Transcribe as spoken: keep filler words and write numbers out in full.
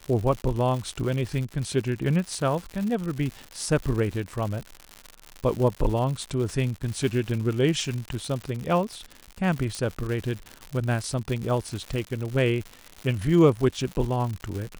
for what belongs to anything considered in itself can never be separated from it, but what belongs to a thing considered in relation to something else can be separated when that something else is taken away, in view of which it belonged to it.